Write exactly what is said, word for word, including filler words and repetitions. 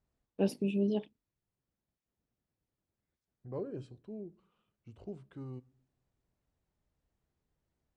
Tu vois ce que je veux dire? Bah oui, et surtout, je trouve que